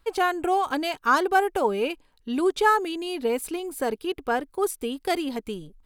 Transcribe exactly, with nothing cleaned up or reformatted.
Alejandro અને આલ્બર્ટોએ Lucha mini wrestling circuit પર કુસ્તી કરી હતી.